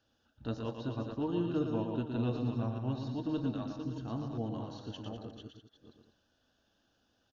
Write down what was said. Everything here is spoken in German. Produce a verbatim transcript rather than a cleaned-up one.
Das Observatorio del Bosque de los Navarros wurde mit den ersten Fernrohren ausgestattet.